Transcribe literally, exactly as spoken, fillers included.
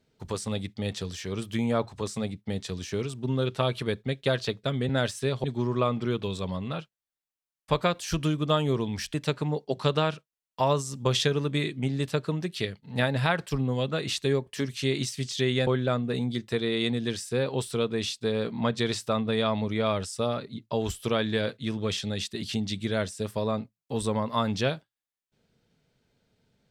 Kupası'na gitmeye çalışıyoruz. Dünya Kupası'na gitmeye çalışıyoruz. Bunları takip etmek gerçekten beni neredeyse gururlandırıyordu o zamanlar. Fakat şu duygudan yorulmuştu. Takımı o kadar az başarılı bir milli takımdı ki. Yani her turnuvada işte yok Türkiye, İsviçre'yi yen, Hollanda, İngiltere'ye yenilirse o sırada işte Macaristan'da yağmur yağarsa, Avustralya yılbaşına işte ikinci girerse falan o zaman anca